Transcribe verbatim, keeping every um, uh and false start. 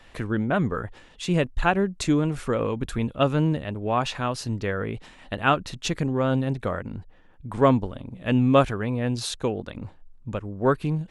could remember, she had pattered to and fro between oven and wash-house and dairy, and out to chicken-run and garden, grumbling and muttering and scolding, but working